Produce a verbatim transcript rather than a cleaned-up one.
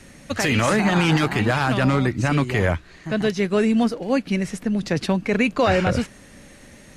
Sí, no deje al niño que ya, ya no, ya no, sí, no queda. Cuando llegó dijimos, ¡uy, quién es este muchachón! ¡Qué rico! Además...